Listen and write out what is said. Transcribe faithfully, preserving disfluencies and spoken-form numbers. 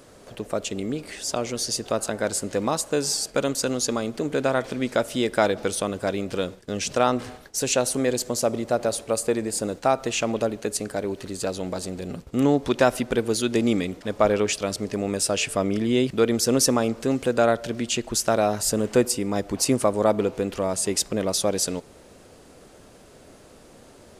putut face nimic, s-a ajuns în situația în care suntem astăzi, sperăm să nu se mai întâmple, dar ar trebui ca fiecare persoană care intră în ștrand să-și asume responsabilitatea asupra stării de sănătate și a modalității în care utilizează un bazin de not. Nu putea fi prevăzut de nimeni. Ne pare rău și transmitem un mesaj și familiei. Dorim să nu se mai întâmple, dar ar trebui cei cu starea sănătății mai puțin favorabilă pentru a se expune la soare să nu